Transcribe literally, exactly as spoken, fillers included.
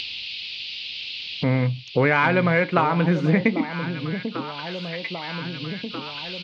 امم ويا عالم هيطلع عامل ازاي.